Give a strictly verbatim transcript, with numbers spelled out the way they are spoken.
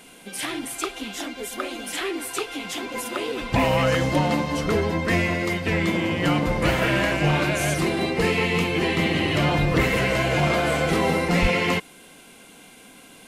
Time is ticking, Trump is waiting. Time is ticking, Trump is waiting. I want to be the American. Wants to be the American.